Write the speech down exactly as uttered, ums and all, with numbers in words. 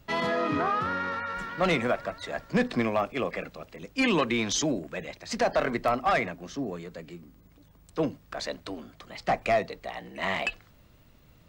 No niin, hyvät katsojat. Nyt minulla on ilo kertoa teille Illodin suuvedestä. Sitä tarvitaan aina, kun suu on jotenkin tunkkasen tuntunen. Sitä käytetään näin.